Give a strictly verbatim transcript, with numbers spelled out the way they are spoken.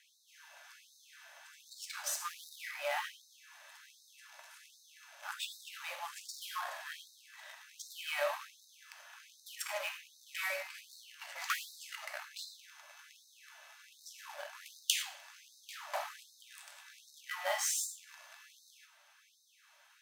stress on the area. Not just you able to heal it, but you. It's going to be very good every time you go to you. And this